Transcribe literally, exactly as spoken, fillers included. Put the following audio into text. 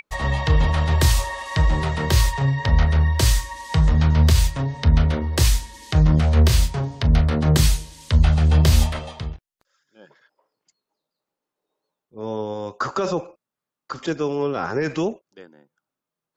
어, 급가속 급제동을 안 해도 네네.